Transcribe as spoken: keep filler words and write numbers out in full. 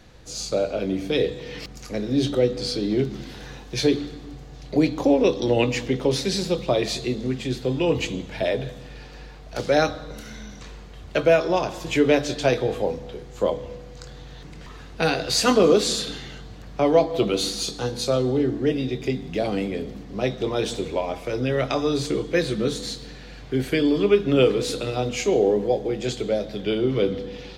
It's uh, only fair. And it is great to see you. You see, we call it launch because this is the place in which is the launching pad about, about life that you're about to take off on to, from. Uh, some of us are optimists, and so we're ready to keep going and make the most of life. And there are others who are pessimists who feel a little bit nervous and unsure of what we're just about to do and